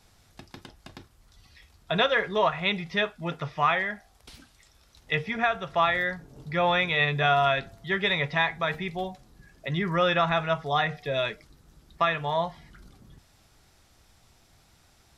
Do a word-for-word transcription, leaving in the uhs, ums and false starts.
Another little handy tip with the fire. If you have the fire going and uh, you're getting attacked by people and you really don't have enough life to fight them off,